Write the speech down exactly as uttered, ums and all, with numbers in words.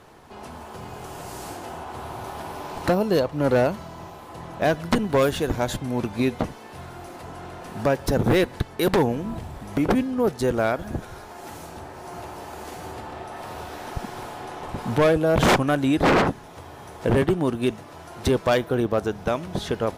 তাহলে আপনারা একদিন বয়সের হাঁস মুরগির বাচ্চার রেট এবং বিভিন্ন জেলার ব্রয়লার সোনালীর রেডি মুরগির যে পাইকারি বাজার দাম সেটা